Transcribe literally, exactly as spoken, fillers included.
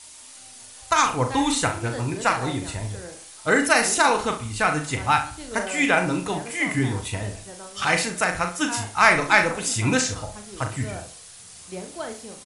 大伙儿都想着能嫁给有钱人，而在夏洛特笔下的简爱，她居然能够拒绝有钱人，还是在她自己爱都爱得不行的时候，她拒绝了。连贯性